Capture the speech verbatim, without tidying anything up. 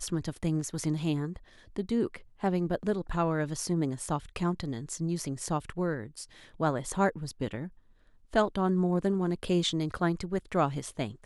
adjustment of things was in hand, the Duke, having but little power of assuming a soft countenance and using soft words, while his heart was bitter, felt on more than one occasion inclined to withdraw his thanks.